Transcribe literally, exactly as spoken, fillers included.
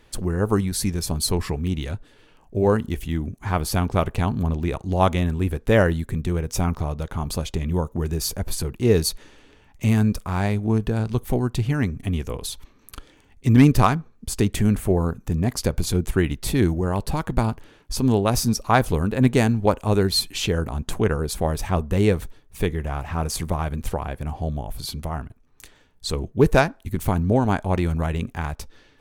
wherever you see this on social media. Or if you have a SoundCloud account and want to le- log in and leave it there, you can do it at soundcloud.com slash Dan York, where this episode is. And I would uh, look forward to hearing any of those. In the meantime, stay tuned for the next episode, three eighty-two, where I'll talk about some of the lessons I've learned, and again, what others shared on Twitter as far as how they have figured out how to survive and thrive in a home office environment. So with that, you can find more of my audio and writing at